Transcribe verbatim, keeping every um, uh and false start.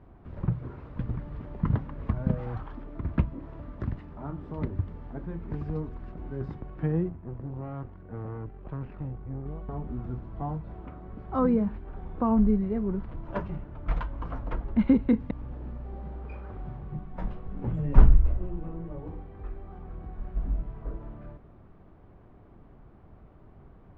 I'm sorry. I think is your this pay is about uh, thirteen euro. How is it pound? Oh yeah, pound in it, bro. Okay.